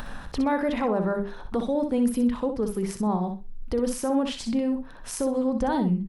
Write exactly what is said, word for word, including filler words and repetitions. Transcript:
To Margaret, however, the whole thing seemed hopelessly small. There was so much to do, so little done.